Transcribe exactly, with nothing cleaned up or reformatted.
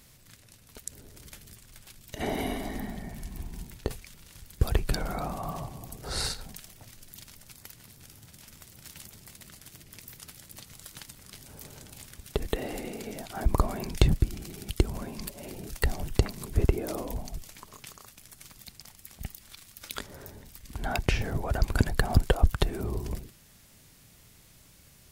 and body girls. Today I'm going to be doing a counting video. Not sure what I'm gonna count up to.